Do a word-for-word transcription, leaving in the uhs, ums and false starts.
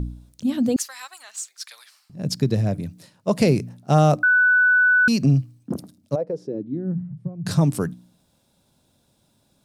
Yeah, thanks for having us. Thanks, Kelly. Yeah, it's good to have you. Okay, uh, Eaton, like I said, you're from Comfort.